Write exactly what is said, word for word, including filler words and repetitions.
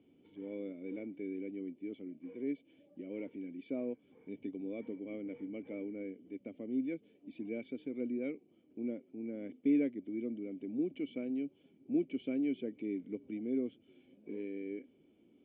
llevado adelante del año veintidós al veintitrés y ahora finalizado en este comodato que van a firmar cada una de, de estas familias, y se les hace realidad una, una espera que tuvieron durante muchos años, muchos años, ya que los primeros... Eh,